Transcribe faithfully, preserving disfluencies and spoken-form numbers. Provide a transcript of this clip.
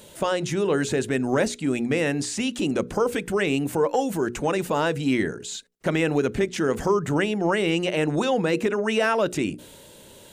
Fine Jewelers has been rescuing men seeking the perfect ring for over twenty-five years. Come in with a picture of her dream ring and we'll make it a reality.